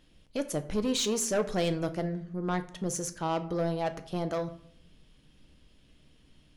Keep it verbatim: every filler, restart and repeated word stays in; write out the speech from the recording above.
"It's a pity she's so plain-looking," remarked Missus Cobb, blowing out the candle.